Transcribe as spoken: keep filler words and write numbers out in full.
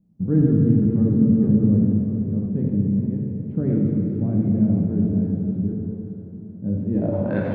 Bridges being the person, kids were like, you know, taking trays and sliding down the bridge. That's, yeah.